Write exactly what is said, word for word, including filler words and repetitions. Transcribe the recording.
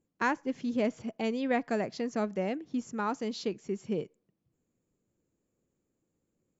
Asked if he has any recollections of them, he smiles and shakes his head.